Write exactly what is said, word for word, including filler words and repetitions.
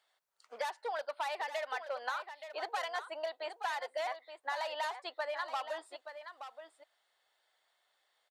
Just உங்களுக்கு five hundred மட்டும் தான். இது பாருங்க சிங்கிள் பீஸ் தான் இருக்கு. நல்ல எலாஸ்டிக் பாத்தீங்கன்னா பபிள்ஸ் பாத்தீங்கன்னா பபிள்ஸ்